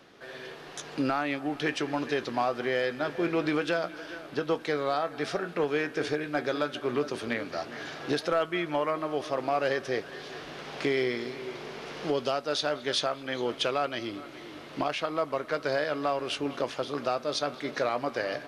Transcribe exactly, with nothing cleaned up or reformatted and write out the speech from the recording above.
ना ही अंगूठे चुमण ते इतमाद रहा है ना कोई नोदी वजह। जदों किरदार डिफरेंट होवे तो फिर इन्हां गल्लां च कोई लुत्फ नहीं हुंदा। जिस तरह अभी मौलाना वो फरमा रहे थे कि वो दाता साहब के सामने वो चला नहीं, माशाल्लाह बरकत है, अल्लाह और रसूल का फजल, दाता साहब की करामत है।